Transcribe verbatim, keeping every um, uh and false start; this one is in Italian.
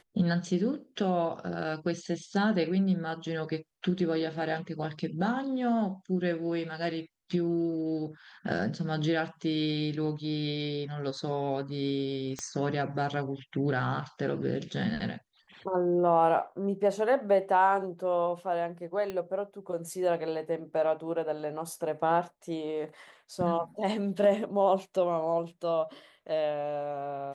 Innanzitutto, eh, quest'estate, quindi immagino che tu ti voglia fare anche qualche bagno, oppure vuoi magari più, eh, insomma, girarti luoghi, non lo so, di storia barra cultura, arte, robe del genere. Allora, mi piacerebbe tanto fare anche quello, però tu considera che le temperature delle nostre parti sono sempre molto, ma molto eh,